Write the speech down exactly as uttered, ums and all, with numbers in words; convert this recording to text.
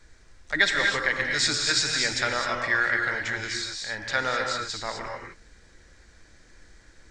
I guess real quick, I could, this is this is the antenna up here. I kind of drew this antenna. It's, it's about what